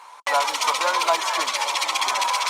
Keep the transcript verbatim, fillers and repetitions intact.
It's a very nice thing.